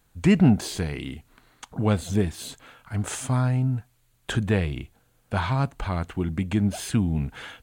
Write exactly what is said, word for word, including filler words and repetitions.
didn't say was this: I'm fine today. The hard part will begin soon.